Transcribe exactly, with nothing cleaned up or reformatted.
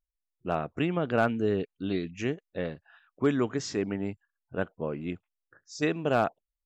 La prima grande legge è quello che semini raccogli. Sembra